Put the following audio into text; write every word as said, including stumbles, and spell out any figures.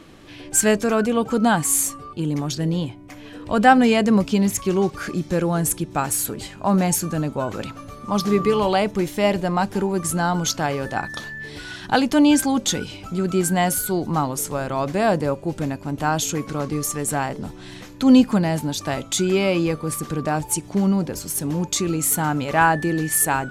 Sve je to rodilo kod nas, ili možda nije. Odavno jedemo kineski luk i peruanski pasulj, o mesu da ne govorim. Možda bi bilo lepo i fer da makar uvek znamo šta je odakle. Ali to nije slučaj. Ljudi iznesu malo svoje robe, a deo kupe na kvantašu i prodaju sve zajedno. Tu niko ne zna šta je čije, iako se prodavci kunu da su se mučili, sami radili, sad